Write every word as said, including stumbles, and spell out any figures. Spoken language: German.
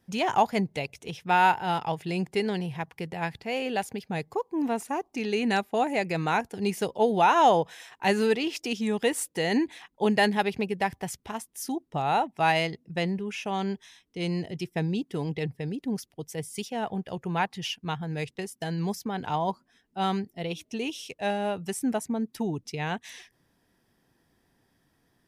dir auch entdeckt. Ich war äh, auf LinkedIn und ich habe gedacht, hey, lass mich mal gucken, was hat die Lena vorher gemacht? Und ich so, oh wow, also richtig Juristin. Und dann habe ich mir gedacht, das passt super, weil wenn du schon den, die Vermietung, den Vermietungsprozess sicher und automatisch machen möchtest, dann muss man auch ähm, rechtlich äh, wissen, was man tut, ja.